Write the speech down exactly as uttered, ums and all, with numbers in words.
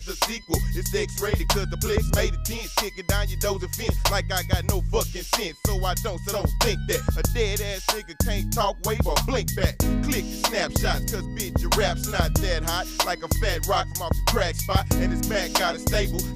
The sequel is X-rated cause the flicks made it tense. Kicking down your doors and fence like I got no fucking sense. So I don't, so don't think that a dead ass nigga can't talk, wave or blink back. Click your snapshots cause bitch your rap's not that hot. Like a fat rock from off the crack spot and his back got a stable.